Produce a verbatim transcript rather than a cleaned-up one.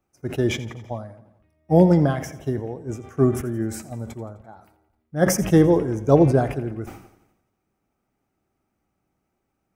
specification compliant. Only Maxi cable is approved for use on the two-wire path. Maxi cable is double jacketed with